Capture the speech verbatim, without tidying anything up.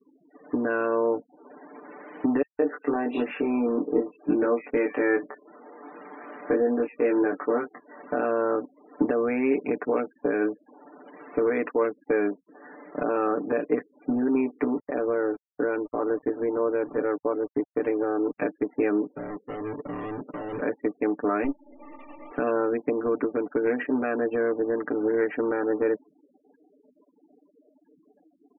Now, this client machine is located within the same network. Uh, the way it works is, the way it works is uh, that if you need to ever run policies, we know that there are policies sitting on S C C M uh, on, on S C C M client. Uh, we can go to Configuration Manager. Within Configuration Manager,